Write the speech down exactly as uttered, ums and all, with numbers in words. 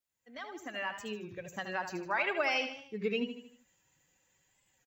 And then we send it out to you. We're going to send it out to you right away. You're getting